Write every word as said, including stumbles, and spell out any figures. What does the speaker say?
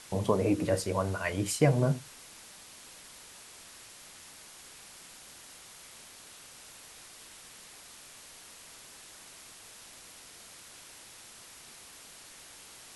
工作，你会比较喜欢哪一项呢？